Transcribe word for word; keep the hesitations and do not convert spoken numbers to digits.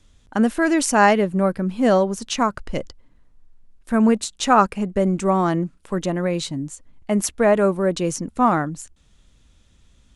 On the further side of Norcombe Hill was a chalk pit, from which chalk had been drawn for generations and spread over adjacent farms.